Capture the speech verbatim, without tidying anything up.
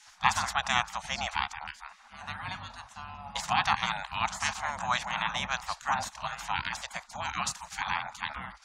Lass uns mit der Zophenie weitermachen. Ich wollte einen Ort treffen, wo ich meiner Liebe zur Kunst und zur Architektur Ausdruck verleihen kann.